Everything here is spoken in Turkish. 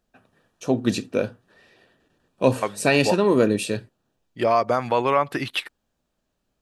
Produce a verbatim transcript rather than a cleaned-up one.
Çok gıcıktı. Of, Abi, sen va- yaşadın mı böyle bir şey? ya ben Valorant'ı ilk